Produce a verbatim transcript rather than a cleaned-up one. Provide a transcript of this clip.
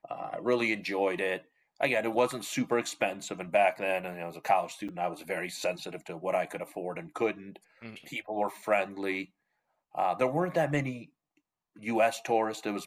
I uh, really enjoyed it. Again, it wasn't super expensive, and back then, and, you know, as a college student, I was very sensitive to what I could afford and couldn't. Mm. People were friendly. Uh, there weren't that many U S tourists. It was